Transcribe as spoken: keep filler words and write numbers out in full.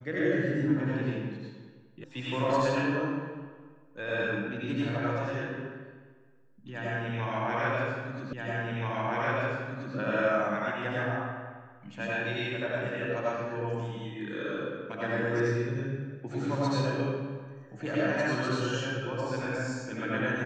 مجال التدريس مجال جميل، في فرص حلوة، آه، بيديك علاقات حلوة. يعني مع- وعلاقات ممكن تبقى يعني مع- وعلاقات ممكن تبقى عميد جامعة، مش عارف ايه. فلا، في علاقات حلوة، وفي آه، مجال كويس جدا، وفي فرص حلوة، وفي أبحاث كويسة لشهادة واسطة ناس في المجال